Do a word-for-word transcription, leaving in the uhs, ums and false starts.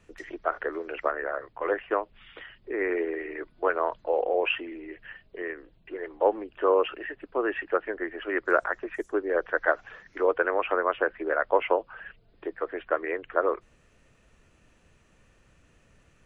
anticipan que el lunes van a ir al colegio, eh, bueno, o, o si eh, tienen vómitos, ese tipo de situación que dices, oye, pero ¿a qué se puede achacar? Y luego tenemos además el ciberacoso, que entonces también, claro,